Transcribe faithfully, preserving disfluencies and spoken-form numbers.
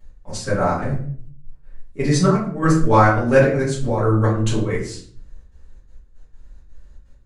said I. It is not worthwhile letting this water run to waste.